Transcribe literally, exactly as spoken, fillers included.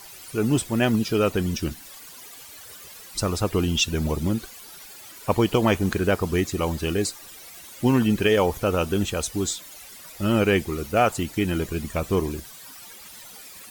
Nu spuneam niciodată minciuni. S-a lăsat o liniște de mormânt. Apoi, tocmai când credea că băieții l-au înțeles, unul dintre ei a oftat adânc și a spus: în regulă, dați-i câinele predicatorului.